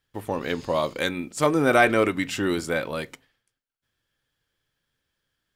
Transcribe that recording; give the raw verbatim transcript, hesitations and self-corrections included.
perform improv. And something that I know to be true is that, like,